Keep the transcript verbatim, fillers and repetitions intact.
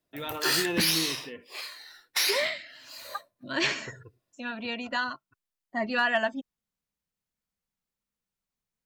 arrivare alla fine del mese. Massima priorità, arrivare alla fine.